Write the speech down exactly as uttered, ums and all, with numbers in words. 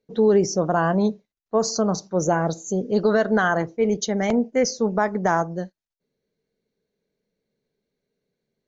futuri sovrani possono sposarsi e governare felicemente su Baghdad.